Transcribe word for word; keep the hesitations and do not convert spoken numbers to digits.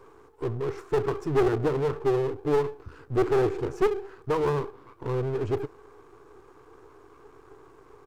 Et moi, je fais partie de la dernière cohorte des collèges classiques. Donc, on, on, j'ai fait